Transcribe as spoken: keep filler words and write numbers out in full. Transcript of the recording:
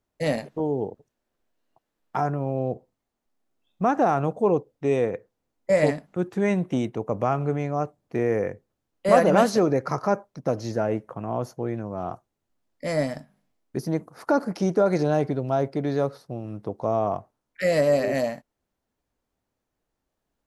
ええ、と、あの、まだあの頃って、トッええ、プにじゅうとか番組があって、ええ、あまだりました。ラジオでかかってた時代かな、そういうのが。ええ、別に深く聞いたわけじゃないけど、マイケル・ジャクソンとか、ええ、ええ、